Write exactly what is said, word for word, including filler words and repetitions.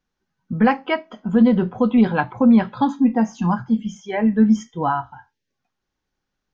Blackett venait de produire la première transmutation artificielle de l'histoire.